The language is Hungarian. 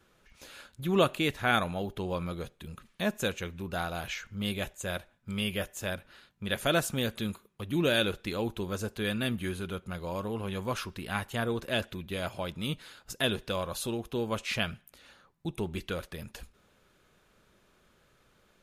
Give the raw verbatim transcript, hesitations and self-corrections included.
Gyula két-három autóval mögöttünk. Egyszer csak dudálás, még egyszer, még egyszer. Mire feleszméltünk, a Gyula előtti autóvezetője nem győződött meg arról, hogy a vasúti átjárót el tudja hagyni az előtte arra szorulóktól, vagy sem. Utóbbi történt.